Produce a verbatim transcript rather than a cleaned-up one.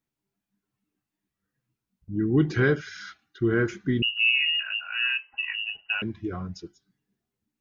You would have to have been... and he answered.